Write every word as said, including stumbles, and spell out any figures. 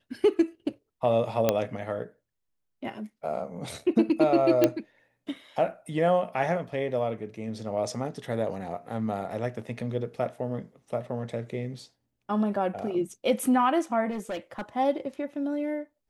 Hollow, Hollow Like My Heart. Yeah. Um, uh, I, you know, I haven't played a lot of good games in a while, so I might have to try that one out. I'm, uh, I like to think I'm good at platformer, platformer type games. Oh my God, Um, please. It's not as hard as like Cuphead, if you're familiar.